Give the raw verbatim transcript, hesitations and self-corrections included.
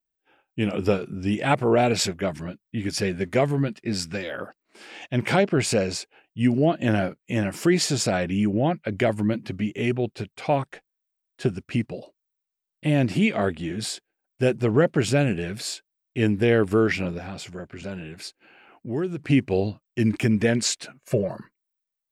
You know, the, the apparatus of government, you could say the government is there. And Kuyper says you want in a in a free society, you want a government to be able to talk to the people. And he argues that the representatives in their version of the House of Representatives were the people in condensed form.